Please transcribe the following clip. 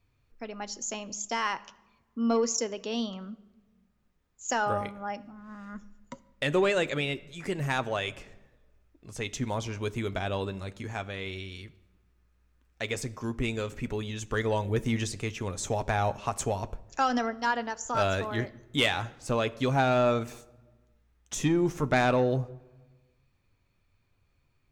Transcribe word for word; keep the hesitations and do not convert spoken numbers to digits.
pretty much the same stack most of the game. So right. I'm like, mm. And the way, like, I mean, it, you can have like, let's say two monsters with you in battle, then like you have a, I guess a grouping of people you just bring along with you just in case you want to swap out, hot swap. Oh, and there were not enough slots uh, for it. Yeah, so like you'll have two for battle,